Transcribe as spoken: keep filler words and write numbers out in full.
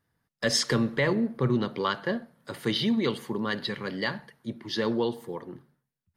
Escampeu-ho per una plata, afegiu-hi el formatge ratllat i poseu-ho al forn.